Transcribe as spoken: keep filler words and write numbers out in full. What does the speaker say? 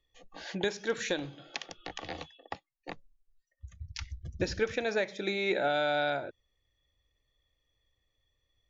Description. Description is actually uh,